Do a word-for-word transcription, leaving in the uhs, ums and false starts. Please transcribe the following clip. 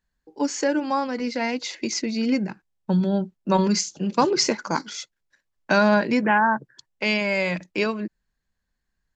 O ser humano ele já é difícil de lidar. Vamos, vamos, vamos ser claros. Ah, lidar, é, eu